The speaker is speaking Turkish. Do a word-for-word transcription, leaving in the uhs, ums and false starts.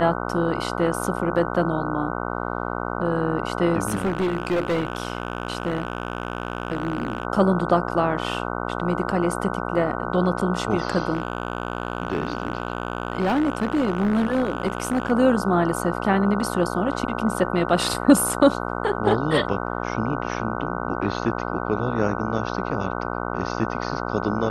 yattığı işte sıfır beden olma, işte sıfır bir göbek, işte kalın dudaklar, işte medikal estetikle donatılmış bir Of. kadın. Bir de estetik. Yani tabii bunları etkisine kalıyoruz maalesef. Kendini bir süre sonra çirkin hissetmeye başlıyorsun. Valla bak şunu düşündüm. Bu estetik o kadar yaygınlaştı ki artık. Estetiksiz kadınlar